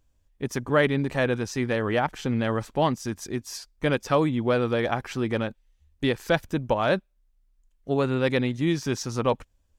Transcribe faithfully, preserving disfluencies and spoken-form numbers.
it's a great indicator to see their reaction, their response. It's it's going to tell you whether they're actually going to be affected by it or whether they're going to use this as an op-